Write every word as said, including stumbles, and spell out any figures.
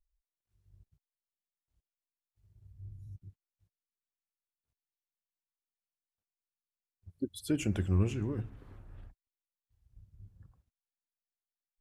C'est une technologie, oui.